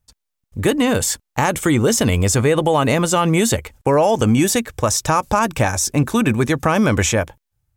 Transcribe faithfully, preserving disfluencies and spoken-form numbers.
Good news. Ad-free listening is available on Amazon Music for all the music plus top podcasts included with your Prime membership.